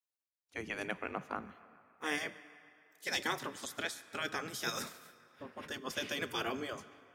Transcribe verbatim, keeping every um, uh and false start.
Και όχι, δεν έχουν να φάνε. Ε, κοίτα, και ο άνθρωπος στο στρες τρώει τα νύχια εδώ. Οπότε υποθέτω είναι παρόμοιο.